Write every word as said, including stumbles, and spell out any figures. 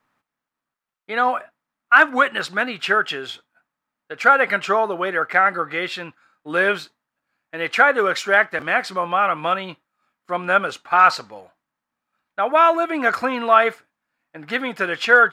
You know, I've witnessed many churches that try to control the way their congregation lives, and they try to extract the maximum amount of money from them as possible. Now, while living a clean life and giving to the church